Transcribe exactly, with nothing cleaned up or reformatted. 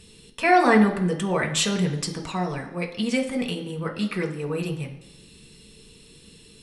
Caroline opened the door and showed him into the parlor, where Edith and Amy were eagerly awaiting him.